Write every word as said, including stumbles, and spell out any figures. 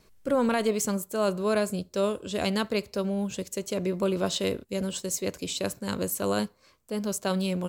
V prvom rade by som chcela zdôrazniť to, že aj napriek tomu, že chcete, aby boli vaše vianočné sviatky šťastné a veselé, tento stav nie je